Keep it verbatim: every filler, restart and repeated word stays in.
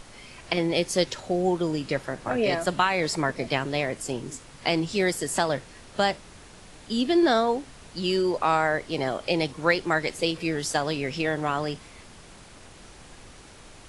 And it's a totally different market. Oh, yeah. It's a buyer's market down there, it seems. And here's the seller. But even though you are, you know, in a great market, say if you're a seller, you're here in Raleigh,